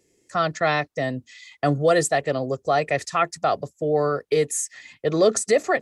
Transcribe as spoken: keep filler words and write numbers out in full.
contract and and what is that going to look like? I've talked about before, it's it looks different